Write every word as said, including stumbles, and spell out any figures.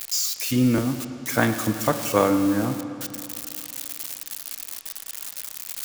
Schiene, kein Kompaktwagen mehr.